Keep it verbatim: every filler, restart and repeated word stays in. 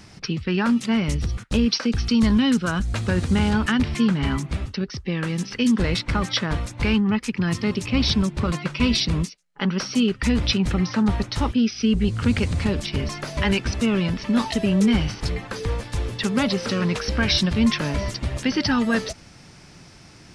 For young players, age sixteen and over, both male and female, to experience English culture, gain recognized educational qualifications, and receive coaching from some of the top E C B cricket coaches, an experience not to be missed. To register an expression of interest, visit our website.